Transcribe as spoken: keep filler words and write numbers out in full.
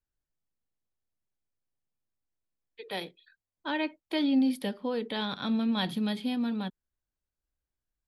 সেটাই। আর একটা জিনিস দেখো, এটা আমার মাঝে মাঝে আমার